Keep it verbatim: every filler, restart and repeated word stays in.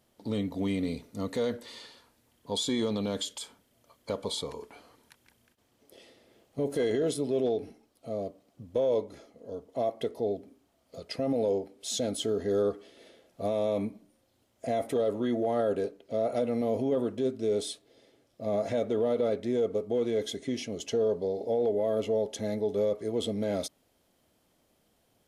linguine. Okay? I'll see you in the next episode. Okay, here's a little uh, bug or optical uh, tremolo sensor here. Um, after I've rewired it, uh, I don't know, whoever did this uh, had the right idea, but boy, the execution was terrible. All the wires were all tangled up. It was a mess.